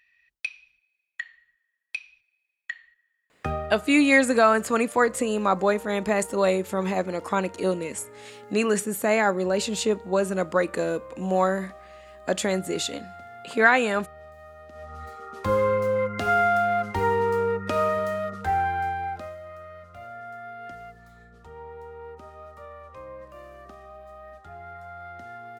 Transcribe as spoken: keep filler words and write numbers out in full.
A few years ago in twenty fourteen, my boyfriend passed away from having a chronic illness. Needless to say, our relationship wasn't a breakup, more a transition. Here I am.